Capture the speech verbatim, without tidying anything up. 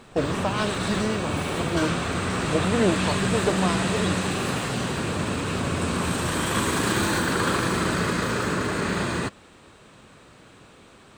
ผมสร้างที่นี่มาครับคุณผมไม่อยู่ก่อนที่คุณจะมาที่นี่